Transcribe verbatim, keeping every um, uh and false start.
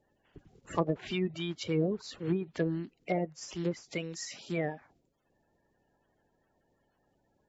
For the few details, read the ads listings here.